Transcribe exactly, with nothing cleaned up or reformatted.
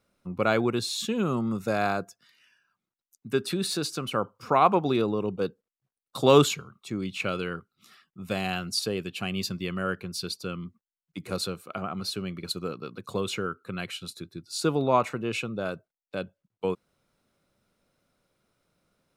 But I would assume that the two systems are probably a little bit closer to each other than, say, the Chinese and the American system, because of, I'm assuming, because of the, the, the closer connections to, to the civil law tradition that that both